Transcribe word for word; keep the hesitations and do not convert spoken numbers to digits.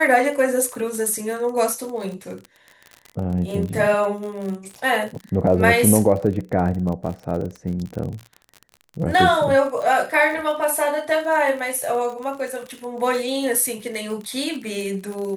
verdade, coisas cruas, assim, eu não gosto muito. Ah, entendi. Então, é. No caso, você não Mas, gosta de carne mal passada assim, então. Eu achei que não, sim. eu, a carne mal passada até vai, mas alguma coisa, tipo um bolinho, assim, que nem o quibe do